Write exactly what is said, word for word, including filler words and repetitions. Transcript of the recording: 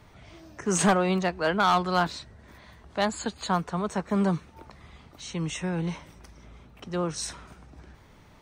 Kızlar oyuncaklarını aldılar. Ben sırt çantamı takındım. Şimdi şöyle gidiyoruz.